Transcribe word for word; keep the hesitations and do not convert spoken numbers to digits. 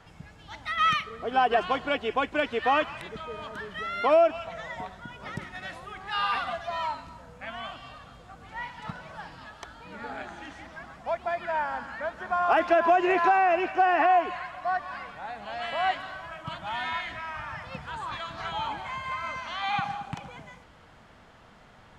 Pojď, Láďas, pojď proti, pojď proti, pojď! Furt! Pojď, Michael! Michael, pojď rychle, rychle, hej! Pojď! Pojď!